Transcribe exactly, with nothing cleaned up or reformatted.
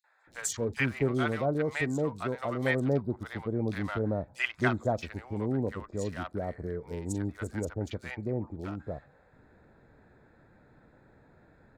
Poi sul terrino dalle otto e mezzo alle nove e mezzo discuteremo di un tema delicato, sezione uno, perché oggi si apre un'iniziativa senza precedenti voluta